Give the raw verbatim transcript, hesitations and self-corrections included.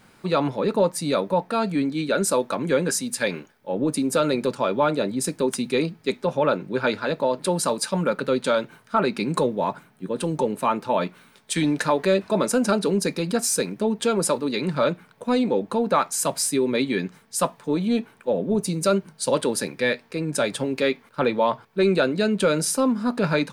任何一個自由國家願意忍受咁樣嘅事情。俄烏戰爭令到台灣人意識到自己亦都可能會係下一個遭受侵略嘅對象。克里警告話，如果中共犯台，全球嘅國民生產總值嘅一成都將會受到影響，規模高達十兆美元，十倍於俄烏戰爭所造成嘅經濟衝擊。克里話，令人印象深刻嘅係